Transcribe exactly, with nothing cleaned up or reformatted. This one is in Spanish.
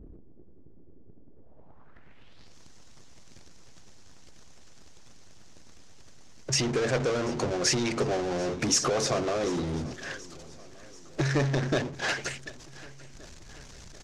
Sí, te deja todo como, sí, como viscoso, ¿no? Y